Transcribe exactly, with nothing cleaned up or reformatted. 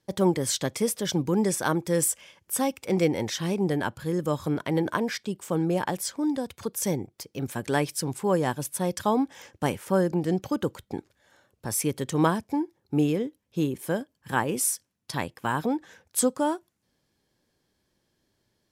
Die Auswertung des Statistischen Bundesamtes zeigt in den entscheidenden Aprilwochen einen Anstieg von mehr als hundert Prozent im Vergleich zum Vorjahreszeitraum bei folgenden Produkten: passierte Tomaten, Mehl, Hefe, Reis, Teigwaren, Zucker